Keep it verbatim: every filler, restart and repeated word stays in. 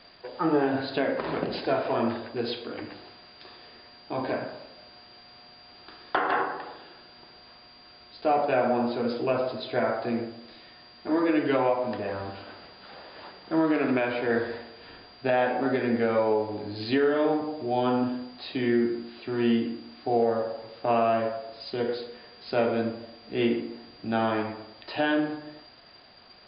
I'm going to start putting stuff on this spring. Okay. Stop that one so it's less distracting. And we're going to go up and down. And we're going to measure that. We're going to go zero, one, two, three, four, five, six, seven, eight, nine, ten.